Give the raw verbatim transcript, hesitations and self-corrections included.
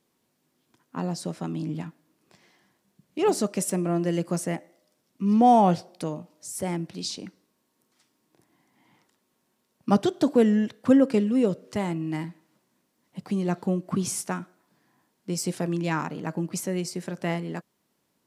alla sua famiglia. Io lo so che sembrano delle cose molto semplici, ma tutto quel, quello che lui ottenne, e quindi la conquista dei suoi familiari, la conquista dei suoi fratelli, la